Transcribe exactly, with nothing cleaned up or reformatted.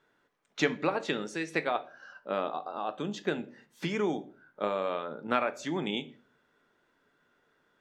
Ce-mi place însă este că atunci când firul narațiunii